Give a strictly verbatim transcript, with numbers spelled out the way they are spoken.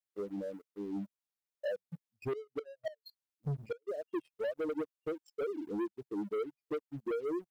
for number three. And Georgia has Georgia actually struggled against Kent State. It was just a very tricky game.